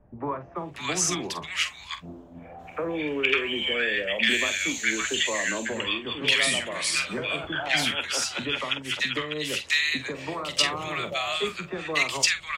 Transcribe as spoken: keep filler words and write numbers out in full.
Boissante, bonjour. Oh, oui, oui, c'est emblématique, je ne sais pas, mais bon, il est toujours là, là-bas. Il y a pas de soucis. Il est parmi les fidèles, qui tient bon là-bas, et qui tient bon là-bas.